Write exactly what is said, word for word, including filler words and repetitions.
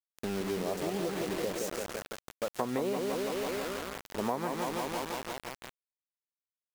But for me, the moment,